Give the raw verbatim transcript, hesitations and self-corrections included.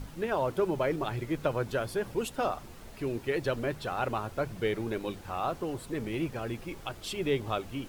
अपने ऑटोमोबाइल माहिर की तवज्जो से खुश था, क्योंकि जब मैं चार माह तक बैरून मुल्क था तो उसने मेरी गाड़ी की अच्छी देखभाल की।